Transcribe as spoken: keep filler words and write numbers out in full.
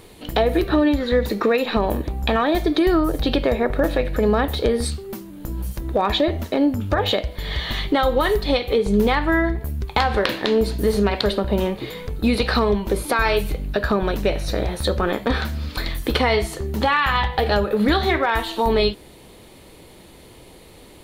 Every pony deserves a great home, and all you have to do to get their hair perfect pretty much is wash it and brush it. Now, one tip is never, ever, I mean, this is my personal opinion, use a comb besides a comb like this, right? It has soap on it. Because that, like a real hairbrush will make